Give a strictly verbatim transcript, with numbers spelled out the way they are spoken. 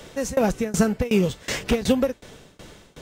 de Sebastián Santellos, que es un